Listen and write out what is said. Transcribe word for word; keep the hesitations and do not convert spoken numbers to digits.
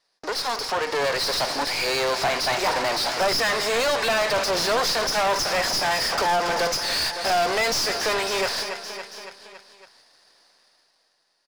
Bushalte voor de deur is, dus dat moet heel fijn zijn ja, voor de mensen. Wij zijn heel blij dat we zo centraal terecht zijn gekomen, dat uh, mensen kunnen hier